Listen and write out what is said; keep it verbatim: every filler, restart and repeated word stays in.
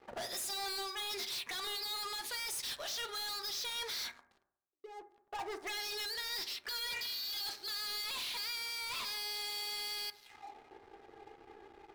With the sun and the rain coming over my face, wash away all the shame. Driving me mad, going out of my head.